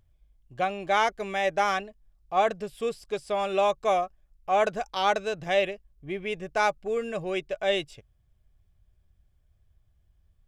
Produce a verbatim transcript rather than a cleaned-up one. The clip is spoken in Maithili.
गङ्गाक मैदान अर्ध शुष्क सँ लऽ कऽ अर्ध आर्द्र धरि विविधतापूर्ण होइत अछि।